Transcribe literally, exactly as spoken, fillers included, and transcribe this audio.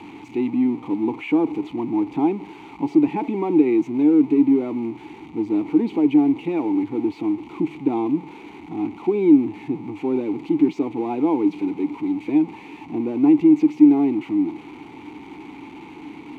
his debut called Look Sharp. That's One More Time. Also the Happy Mondays, and their debut album was uh, produced by John Cale, and we heard their song Koof Dam. Uh, Queen, before that, with Keep Yourself Alive, always been a big Queen fan. And uh, nineteen sixty-nine from